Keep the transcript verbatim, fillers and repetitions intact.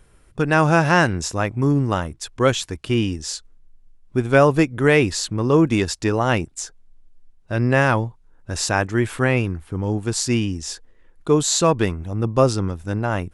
But now her hands, like moonlight, brush the keys, with velvet grace, melodious delight. And now a sad refrain from overseas goes sobbing on the bosom of the night.